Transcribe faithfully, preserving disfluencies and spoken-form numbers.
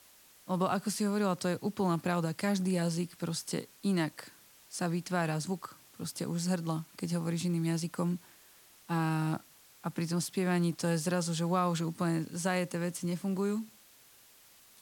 Lebo ako si hovorila, to je úplná pravda. Každý jazyk proste inak sa vytvára zvuk. Proste už z hrdla, keď hovoríš iným jazykom. A, a pri tom spievaní to je zrazu, že wow, že úplne zajeté veci nefungujú.